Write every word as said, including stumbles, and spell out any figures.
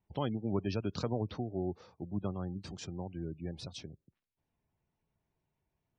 Et nous, on voit déjà de très bons retours au, au bout d'un an et demi de fonctionnement du, du M-Search chez nous.